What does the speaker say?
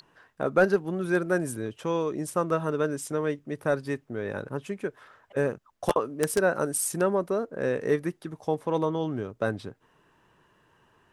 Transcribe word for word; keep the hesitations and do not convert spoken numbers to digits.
Ya bence bunun üzerinden izleniyor. Çoğu insan da hani bence sinemaya gitmeyi tercih etmiyor yani. Ha çünkü e, ko- mesela hani sinemada e, evdeki gibi konfor alanı olmuyor bence.